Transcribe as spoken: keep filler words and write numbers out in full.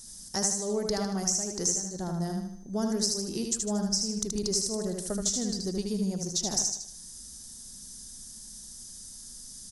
As lower down my sight descended on them, wondrously each one seemed to be distorted from chin to the beginning of the chest.